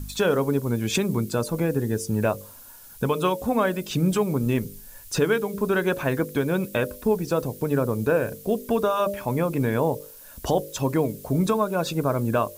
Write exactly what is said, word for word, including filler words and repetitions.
시청자 여러분이 보내주신 문자 소개해드리겠습니다. 네, 먼저 콩 아이디 김종무님. 재외 동포들에게 발급되는 에프 사 비자 덕분이라던데 꽃보다 병역이네요. 법 적용 공정하게 하시기 바랍니다.